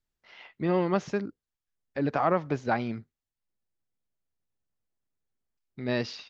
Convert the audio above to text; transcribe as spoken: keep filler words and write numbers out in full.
مين هو الممثل اللي اتعرف بالزعيم؟ ماشي.